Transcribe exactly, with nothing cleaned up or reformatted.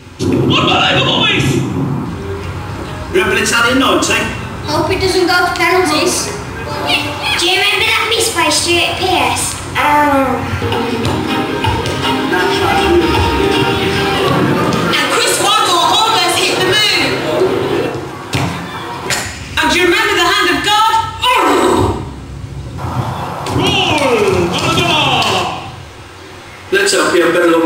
What about the boys? You have an Italian ninety? Hope it doesn't go to penalties. Do you remember that miss by Stuart Pearce? Oh. And Chris Waddle almost hit the moon. And do you remember the hand of God? Oh. Let's hope you have better luck.